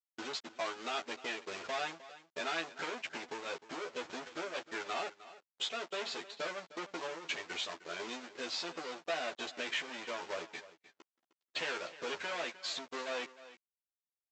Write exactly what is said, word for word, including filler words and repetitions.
just are not mechanically inclined. And I encourage people that do it, if they feel like you're not, start basic. Start with an oil change or something. I mean, as simple as that, just make sure you don't, like, tear it up. But if you're, like, super, like,